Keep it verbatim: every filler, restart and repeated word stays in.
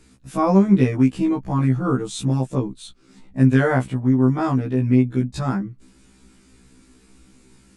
The following day we came upon a herd of small thoats, and thereafter we were mounted and made good time.